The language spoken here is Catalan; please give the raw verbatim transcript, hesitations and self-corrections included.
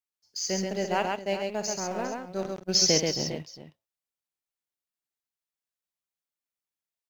Centre d'Art Tecla Sala dos mil setze.